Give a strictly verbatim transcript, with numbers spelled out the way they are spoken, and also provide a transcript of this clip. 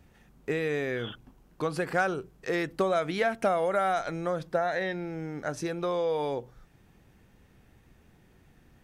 Eh, concejal, eh, todavía hasta ahora no está en haciendo